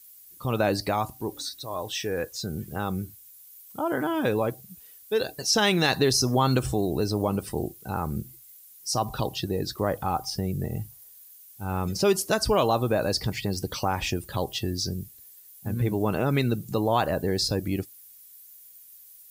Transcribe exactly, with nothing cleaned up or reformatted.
kind of those Garth Brooks style shirts, and um, I don't know, like. But saying that, there's a wonderful, there's a wonderful um, subculture there. There's a great art scene there. Um, so it's that's what I love about those country towns, the clash of cultures, and and mm. people want. I mean, the the light out there is so beautiful.